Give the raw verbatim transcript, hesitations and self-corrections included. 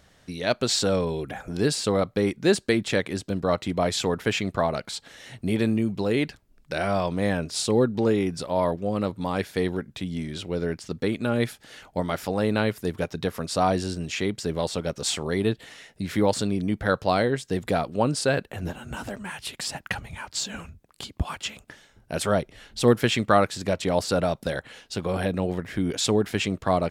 The episode. This or bait. This bait check has been brought to you by Sword Fishing Products. Need a new blade? Oh man, sword blades are one of my favorite to use, whether it's the bait knife or my fillet knife. They've got the different sizes and shapes. They've also got the serrated. If you also need a new pair of pliers, they've got one set and then another magic set coming out soon. Keep watching. That's right. Sword Fishing Products has got you all set up there. So go ahead and over to sword fishing products